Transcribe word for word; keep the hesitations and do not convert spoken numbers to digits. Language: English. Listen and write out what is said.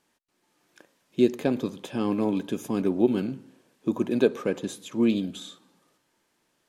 He had come to the town only to find a woman who could interpret his dreams.